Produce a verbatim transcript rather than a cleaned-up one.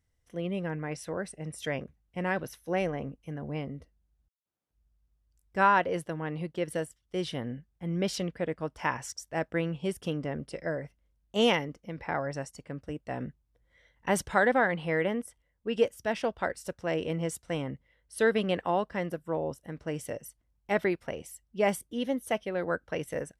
leaning on my source and strength, and I was flailing in the wind. God is the one who gives us vision and mission-critical tasks that bring His kingdom to earth and empowers us to complete them. As part of our inheritance, we get special parts to play in His plan, serving in all kinds of roles and places. Every place, yes, even secular workplaces,